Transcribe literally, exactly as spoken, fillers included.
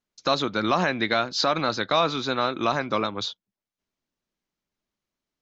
Tasude lahendiga sarnase kaasusena lahend olemas.